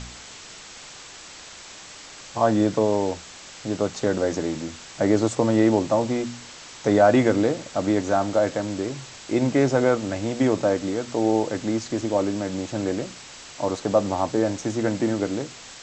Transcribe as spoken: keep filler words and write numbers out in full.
हाँ ये तो ये तो अच्छी एडवाइस रहेगी। आई गेस उसको मैं यही बोलता हूँ कि तैयारी कर ले, अभी एग्ज़ाम का अटेम्प्ट दे। इन केस अगर नहीं भी होता है क्लियर तो वो एटलीस्ट किसी कॉलेज में एडमिशन ले ले और उसके बाद वहाँ पे एनसीसी कंटिन्यू कर ले।